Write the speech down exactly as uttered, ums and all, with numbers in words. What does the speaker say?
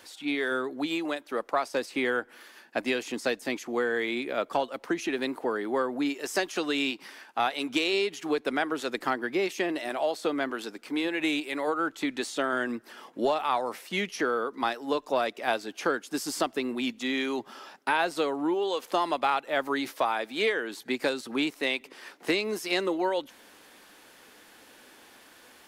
Last year, we went through a process here at the Oceanside Sanctuary uh, called Appreciative Inquiry, where we essentially uh, engaged with the members of the congregation and also members of the community in order to discern what our future might look like as a church. This is something we do as a rule of thumb about every five years because we think things in the world